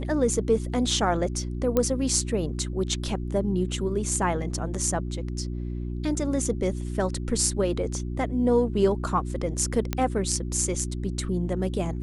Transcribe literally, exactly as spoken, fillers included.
Elizabeth and Charlotte, there was a restraint which kept them mutually silent on the subject, and Elizabeth felt persuaded that no real confidence could ever subsist between them again.